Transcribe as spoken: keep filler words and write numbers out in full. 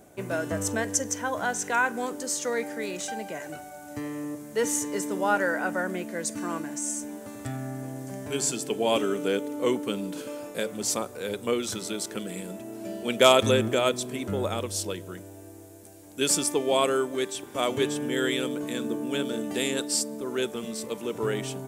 rainbow that's meant to tell us God won't destroy creation again. This is the water of our Maker's promise. This is the water that opened at, Messiah, at Moses' command when God led God's people out of slavery. This is the water which, by which Miriam and the women danced the rhythms of liberation.